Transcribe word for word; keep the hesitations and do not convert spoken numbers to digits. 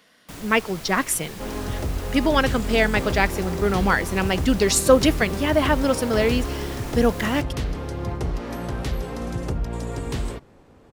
Michael Jackson. People want to compare Michael Jackson with Bruno Mars, and I'm like, dude, they're so different. Yeah, they have little similarities, pero cada